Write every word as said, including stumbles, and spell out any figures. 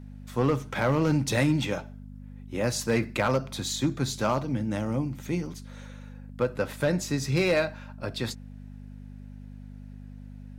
full of peril and danger. Yes, they've galloped to superstardom in their own fields, but the fences here are just